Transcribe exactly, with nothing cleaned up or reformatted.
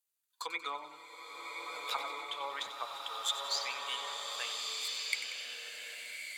Coming on, a puddle tourist puddle singing, playing music.